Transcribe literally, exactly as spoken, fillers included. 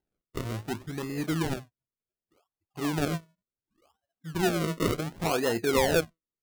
แต่มันขุดให้มันนี้ได้ยังรู้ไหมเรื่องมันเกิดเป็นข่าวใหญ่ไปแล้ว